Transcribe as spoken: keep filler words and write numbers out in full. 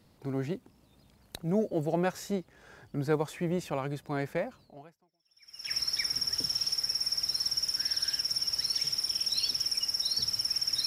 technologie. Nous, on vous remercie de nous avoir suivis sur largus point F R. On reste